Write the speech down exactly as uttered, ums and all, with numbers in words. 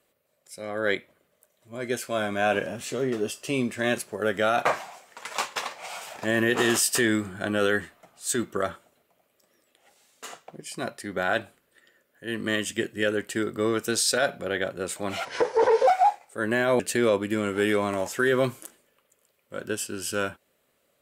So, alright. Well, I guess while I'm at it, I'll show you this team transport I got. And it is to another Supra, which is not too bad. I didn't manage to get the other two that go with this set, but I got this one. For now, too, I'll be doing a video on all three of them. But this is uh,